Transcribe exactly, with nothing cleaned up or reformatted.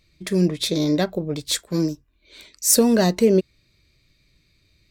ebitundu kyenda ku buli kikumi so ng'ate